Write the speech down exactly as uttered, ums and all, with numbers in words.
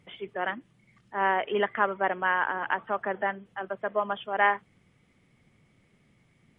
تشریف دارن. این لقب بر ما عطا کردن. البته با مشوره